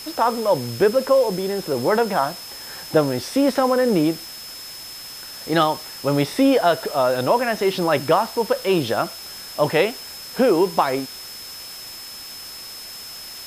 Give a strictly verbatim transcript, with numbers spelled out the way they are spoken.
We're talking about biblical obedience to the Word of God. Then when we see someone in need, you know, when we see a, uh, an organization like Gospel for Asia, okay, who by